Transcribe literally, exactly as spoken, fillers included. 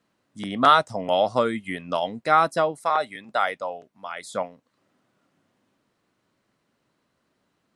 姨媽同我去元朗加州花園大道買餸